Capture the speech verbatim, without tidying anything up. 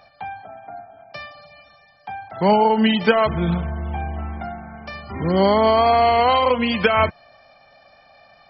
Formidable, formidable.